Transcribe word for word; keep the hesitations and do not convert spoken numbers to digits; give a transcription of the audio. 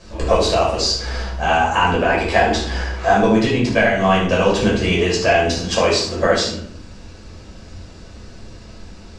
post office uh, and a bank account. Um, but we do need to bear in mind that ultimately it is down to the choice of the person.